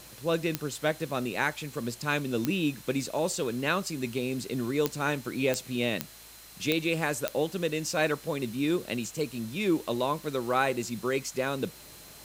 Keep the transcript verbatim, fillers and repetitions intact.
plugged-in perspective on the action from his time in the league, but he's also announcing the games in real time for E S P N. J J has the ultimate insider point of view, and he's taking you along for the ride as he breaks down the